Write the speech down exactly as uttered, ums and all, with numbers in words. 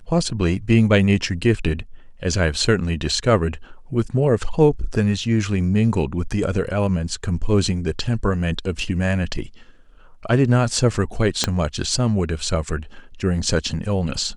possibly being by nature gifted, as I have certainly discovered, with more of hope than is usually mingled with the other elements composing the temperament of humanity. I did not suffer quite so much as some would have suffered during such an illness.